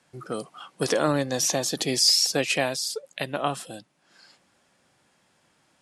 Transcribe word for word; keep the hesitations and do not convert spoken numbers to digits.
Simple, with only necessities such as an oven.